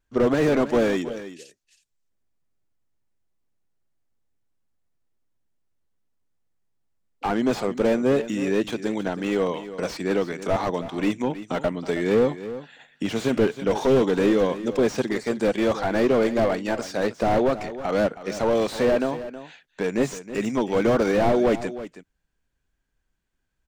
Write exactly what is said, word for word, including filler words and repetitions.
Promedio no puede ir. Puede ir. A mí me sorprende, y de hecho tengo un amigo brasilero que trabaja con turismo acá en Montevideo, y yo siempre lo jodo que le digo, no puede ser que gente de Río de Janeiro venga a bañarse a esta agua, que, a ver, es agua de océano, pero no es el mismo color de agua y te...